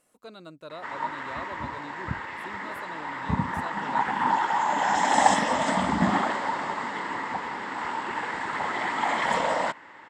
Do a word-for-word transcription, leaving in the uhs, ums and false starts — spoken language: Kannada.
ಅಶೋಕನ ನಂತರ ಅವನ ಯಾವ ಮಗನಿಗೂ ಸಿಂಹಾಸನವನ್ನು ಏರಲು ಸಾಧ್ಯವಾಗಲಿಲ್ಲ.